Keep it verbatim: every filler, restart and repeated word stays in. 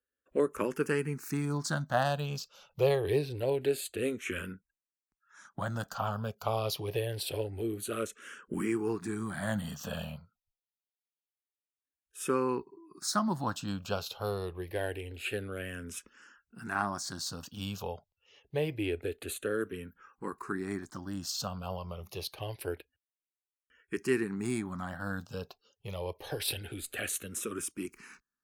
or cultivating fields and paddies, there is no distinction. When the karmic cause within so moves us, we will do anything. So, some of what you just heard regarding Shinran's analysis of evil may be a bit disturbing or create at the least some element of discomfort. It did in me when I heard that, you know, a person who's destined, so to speak,